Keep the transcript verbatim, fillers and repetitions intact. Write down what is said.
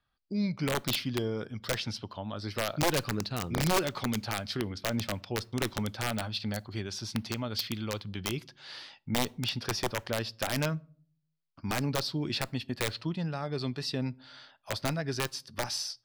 unglaublich viele Impressions bekommen. Also ich war nur der Kommentar. Ne? Nur der Kommentar, Entschuldigung, es war nicht mal ein Post, nur der Kommentar. Und da habe ich gemerkt, okay, das ist ein Thema, das viele Leute bewegt. Mir, mich interessiert auch gleich deine Meinung dazu. Ich habe mich mit der Studienlage so ein bisschen auseinandergesetzt, was